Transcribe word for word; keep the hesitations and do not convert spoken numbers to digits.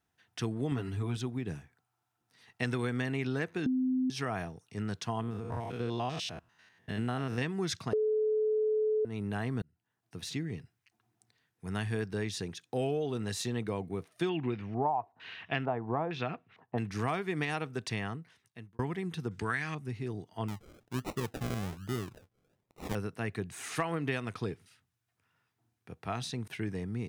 to a woman who was a widow. And there were many lepers in Israel in the time of the prophet Elisha, and none of them was cleansed, only Naaman the Syrian. When they heard these things, all in the synagogue were filled with wrath, and they rose up and drove him out of the town and brought him to the brow of the hill on which their town was built, so that they could throw him down the cliff. But passing through their midst,